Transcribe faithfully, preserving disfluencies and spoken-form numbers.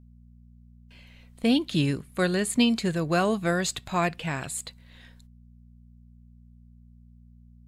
Thank you for listening to the Well Versed podcast.